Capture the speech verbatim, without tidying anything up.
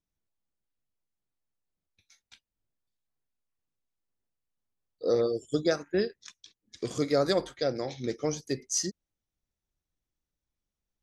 Euh, regarder, regarder en tout cas non, mais quand j'étais petit,